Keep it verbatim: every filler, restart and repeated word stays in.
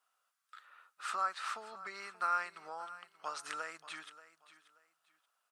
Flight four B nine one was delayed due to